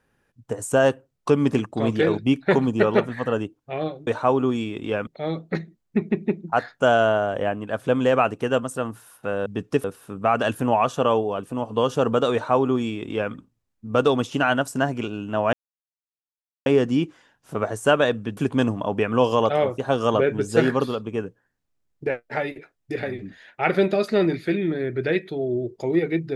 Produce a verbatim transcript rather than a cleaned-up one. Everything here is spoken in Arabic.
تحسها قمه اه الكوميديا او كده. بيك كوميدي والله في الفتره دي. اه. بيحاولوا ي... اه. حتى يعني الافلام اللي هي بعد كده مثلا في بتف... في بعد ألفين وعشرة و2011 بداوا يحاولوا ي... يعني بداوا ماشيين على نفس نهج النوعيه دي. فبحسها بقت بتفلت منهم او بيعملوها غلط او في اه، حاجه غلط بقت مش زي برضو اللي بتسخف. قبل كده. دي حقيقة، دي حقيقة. مم. عارف انت اصلا الفيلم بدايته قوية جدا.